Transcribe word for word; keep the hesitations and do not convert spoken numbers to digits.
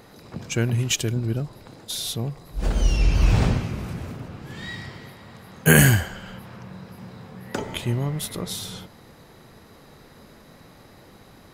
Schön hinstellen wieder. So. Okay, machen wir das.